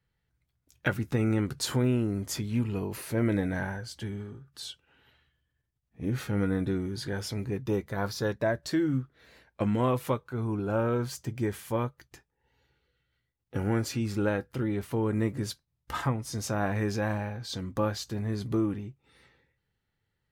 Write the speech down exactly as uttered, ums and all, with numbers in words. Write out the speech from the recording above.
everything in between to you little feminine ass dudes. You feminine dudes got some good dick. I've said that too. A motherfucker who loves to get fucked, and once he's let three or four niggas pounce inside his ass and bust in his booty,